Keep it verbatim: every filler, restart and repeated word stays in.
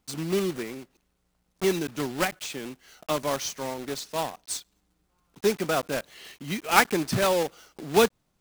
is moving in the direction of our strongest thoughts. Think about that. You, I can tell what